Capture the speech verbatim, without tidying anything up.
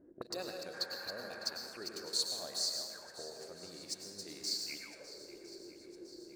The delicate aromatic fruit or spice, brought from the East Indies.